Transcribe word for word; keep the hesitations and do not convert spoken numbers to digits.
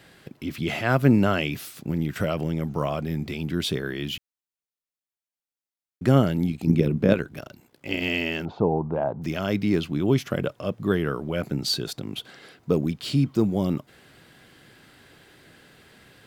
If you have a knife when you're traveling abroad in dangerous areas, gun, you can get a better gun. And so that the idea is we always try to upgrade our weapon systems, but we keep the one